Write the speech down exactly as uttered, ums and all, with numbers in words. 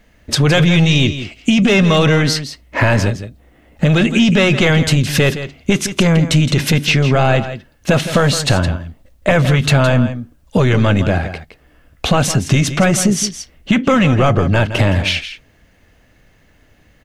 It's whatever you need. eBay Motors has it. And with eBay Guaranteed Fit, it's guaranteed to fit your ride the first time, every time, or your money back. Plus, at these prices, you're burning rubber, not cash.